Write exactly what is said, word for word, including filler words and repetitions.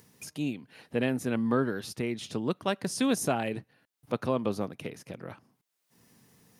scheme that ends in a murder staged to look like a suicide. But Columbo's on the case, Kendra.